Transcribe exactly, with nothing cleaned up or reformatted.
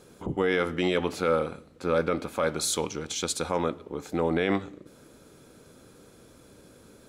way of being able to, to identify this soldier. It's just a helmet with no name.